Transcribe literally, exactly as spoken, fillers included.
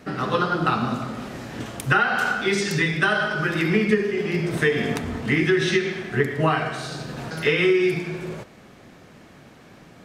Ako lang ang tama. That is the, that will immediately lead to failure. Leadership requires a